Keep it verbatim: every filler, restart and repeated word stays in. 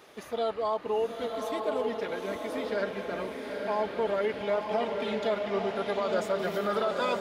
इस तरह आप रोड पे किसी तरह भी चले जाएं, किसी शहर की तरफ, आपको राइट लेफ्ट हर तीन चार किलोमीटर के बाद ऐसा जंगल नज़र आता है।